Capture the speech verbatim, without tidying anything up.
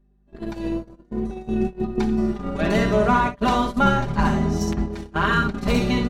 Whenever I close my eyes, I'm taken